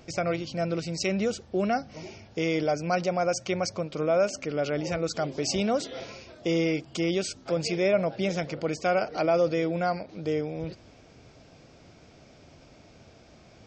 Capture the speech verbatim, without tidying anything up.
Están originando los incendios, una, eh, las mal llamadas quemas controladas que las realizan los campesinos, eh, que ellos consideran o piensan que por estar al lado de una de un